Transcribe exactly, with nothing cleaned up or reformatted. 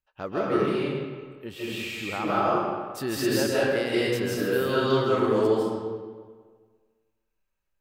Harubi Shuhama to step in to fill the roles